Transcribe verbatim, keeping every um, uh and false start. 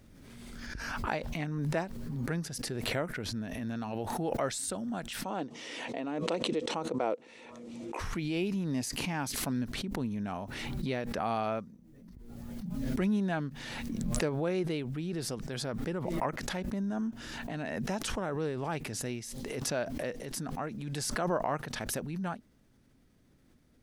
I, and that brings us to the characters in the in the novel, who are so much fun. And I'd like you to talk about creating this cast from the people you know, yet uh, bringing them, the way they read is a, there's a bit of archetype in them, and that's what I really like. Is they it's a it's an art you discover archetypes that we've not